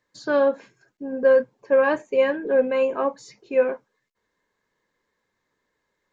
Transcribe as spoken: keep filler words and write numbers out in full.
Most of the terracean remain obscure.